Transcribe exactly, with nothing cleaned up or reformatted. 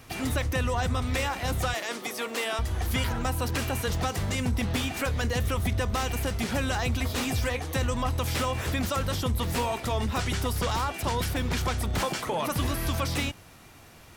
Nun sagt der Lo einmal mehr, er sei ein Visionär. Während Master Splinters entspannt neben dem Beat rappt mein Delflo wieder mal, dass er die Hölle eigentlich ist. Rack, der Lo macht auf Schlau, wem soll das schon so vorkommen? Habitus so Arthouse, Filmgeschmack so Popcorn. Versuch es zu verstehen.